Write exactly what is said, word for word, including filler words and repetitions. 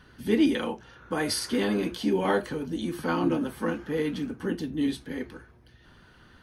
video by scanning a Q R code that you found on the front page of the printed newspaper.